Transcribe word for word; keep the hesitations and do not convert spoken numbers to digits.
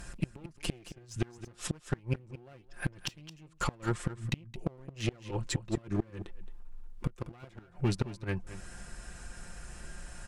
In both cases, there was a flickering of the light and a change of color from deep orange yellow to blood red, but the latter was dominant.